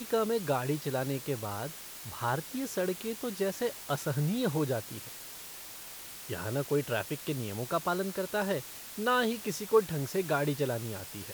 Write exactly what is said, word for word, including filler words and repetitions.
America में गाड़ी चलाने के बाद भारतीय सड़कें तो जैसे असहनीय हो जाती हैं। यहाँ न कोई ट्रैफ़िक के नियमों का पालन करता है, ना ही किसी को ढंग से गाड़ी चलानी आती है।